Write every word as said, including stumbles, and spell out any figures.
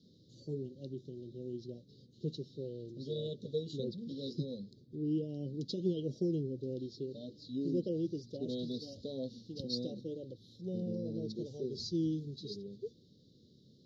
permit everything in here. He's got picture frames. You getting activations? What are you guys doing? We, uh, we're checking out your hoarding abilities here. That's you. You look underneath his desk. Put all this got, stuff. You know, yeah. stuff right on the floor. Mm-hmm. I know it's kind of hard to see. Just...